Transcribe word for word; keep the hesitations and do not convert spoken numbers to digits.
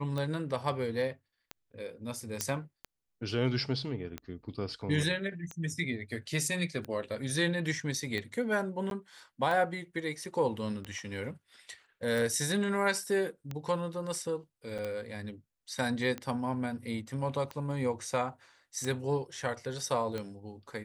durumlarının daha böyle e, nasıl desem Üzerine düşmesi mi gerekiyor bu tarz konuların? üzerine düşmesi gerekiyor. Kesinlikle bu arada. Üzerine düşmesi gerekiyor. Ben bunun bayağı büyük bir eksik olduğunu düşünüyorum. Ee, sizin üniversite bu konuda nasıl? Ee, yani sence tamamen eğitim odaklı mı yoksa size bu şartları sağlıyor mu bu kayıt